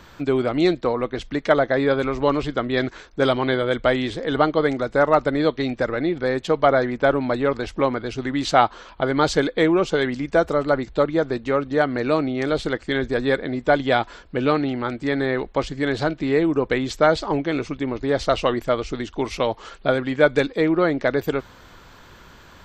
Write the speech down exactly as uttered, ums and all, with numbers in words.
endeudamiento, lo que explica la caída de los bonos y también de la moneda del país. El Banco de Inglaterra ha tenido que intervenir, de hecho, para evitar un mayor desplome de su divisa. Además, el euro se debilita tras la victoria de Giorgia Meloni en las elecciones de ayer en Italia. Meloni mantiene posiciones anti-europeístas, aunque en los últimos días ha suavizado su discurso. La debilidad del euro encarece los